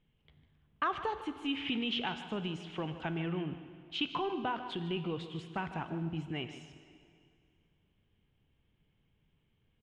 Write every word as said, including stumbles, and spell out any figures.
After Titi finish her studies from Cameroon, she come back to Lagos to start her own business.